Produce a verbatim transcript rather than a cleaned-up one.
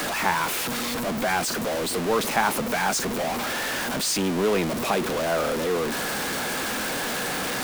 half of basketball. It was the worst half of basketball I've seen really in the Pikiell era. They were